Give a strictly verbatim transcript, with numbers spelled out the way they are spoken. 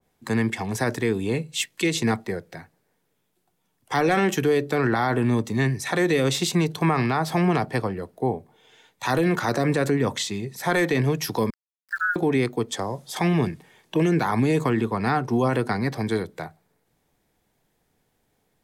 그는 병사들에 의해 쉽게 진압되었다. 반란을 주도했던 라 르노디는 살해되어 시신이 토막나 성문 앞에 걸렸고 다른 가담자들 역시 살해된 후 죽어 고리에 꽂혀 성문 또는 나무에 걸리거나 루아르강에 던져졌다.